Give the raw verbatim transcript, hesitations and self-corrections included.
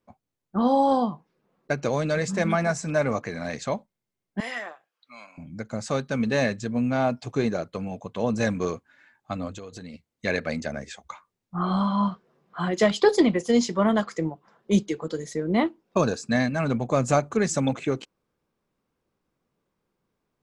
ああ。だってお祈りしてマイナスになるわけじゃないでしょ。ええ。うん、だからそういった意味で自分が得意だと思うことを全部あの上手にやればいいんじゃないでしょうか。ああ、はい。じゃあ一つに別に絞らなくてもいいっていうことですよね。そうですね。なので僕はざっくりした目標を